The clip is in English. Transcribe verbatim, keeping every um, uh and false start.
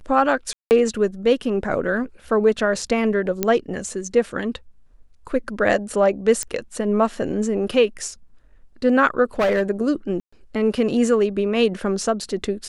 Products raised with baking powder, for which our standard of lightness is different, quick breads like biscuits and muffins and cakes, do not require the gluten and can easily be made from substitutes